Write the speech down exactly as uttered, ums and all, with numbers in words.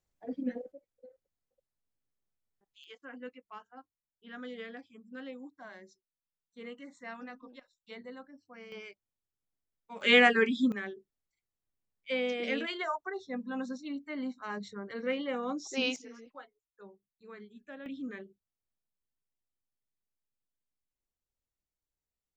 Al final, y eso es lo que pasa y la mayoría de la gente no le gusta eso. Quiere que sea una copia fiel de lo que fue o era el original. Eh, El Sí, Rey León, por ejemplo, no sé si viste el live action. El Rey León sí sí, sí, hicieron sí. igualito, igualito al original.